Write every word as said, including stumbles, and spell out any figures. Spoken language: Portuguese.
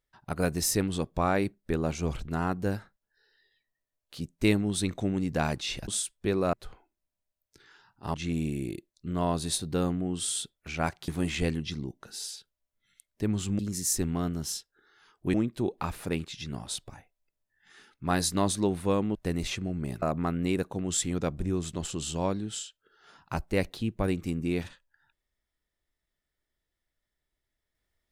Agradecemos, ó Pai, pela jornada que temos em comunidade, pela onde nós estudamos já que o Evangelho de Lucas. Temos quinze semanas muito à frente de nós, Pai. Mas nós louvamos até neste momento a maneira como o Senhor abriu os nossos olhos até aqui para entender